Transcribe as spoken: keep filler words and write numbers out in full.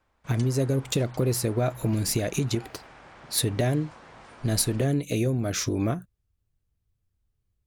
amaizi agarukukira kukoresebwa omu nsi ya Egypt, Sudan na Sudan ey'omu mashuuma